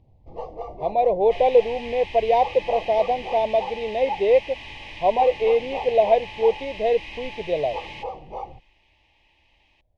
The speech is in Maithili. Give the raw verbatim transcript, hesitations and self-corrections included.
हमर होटल रूम में पर्याप्त प्रसाधन सामग्री नहीं देख हमर एरीक लहर चोटी धरि फूकि देलक।